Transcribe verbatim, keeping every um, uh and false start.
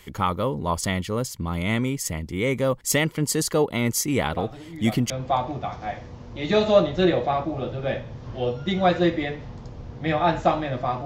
Chicago, Los Angeles, Miami, San Diego, San Francisco, and Seattle. You can 发布打开，也就是说你这里有发布了，对不对？我另外这边没有按上面的发布。